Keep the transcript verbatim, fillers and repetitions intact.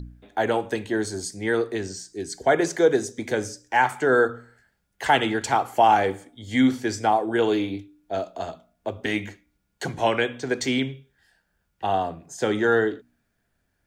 I don't think yours is near is is quite as good, is because after kind of your top five, youth is not really a a, a big component to the team. Um, so you're